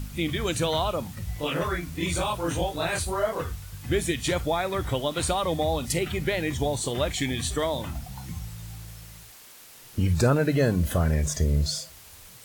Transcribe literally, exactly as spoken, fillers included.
Due until autumn. But hurry, these offers won't last forever. Visit Jeff Weiler Columbus Auto Mall and take advantage while selection is strong. You've done it again, finance teams.